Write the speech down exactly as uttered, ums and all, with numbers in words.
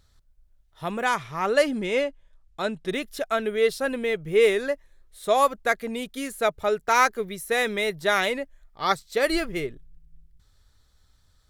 हमरा हालहिमे अंतरिक्ष अन्वेषणमे भेल सभ तकनीकी सफलताक विषयमे जानि आश्चर्य भेल।